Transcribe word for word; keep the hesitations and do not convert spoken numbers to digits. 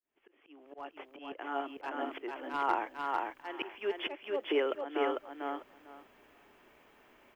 what the um, balances are. And if you check your bill on a